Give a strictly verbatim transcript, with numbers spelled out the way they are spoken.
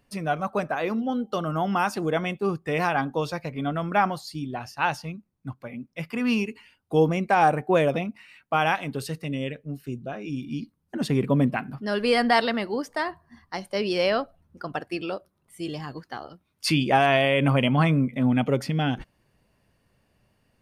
sin darnos cuenta. Hay un montón no más. Seguramente ustedes harán cosas que aquí no nombramos. Si las hacen, nos pueden escribir, comentar, recuerden, para entonces tener un feedback y, y bueno, seguir comentando. No olviden darle me gusta a este video y compartirlo si les ha gustado. Sí, eh, nos veremos en, en una próxima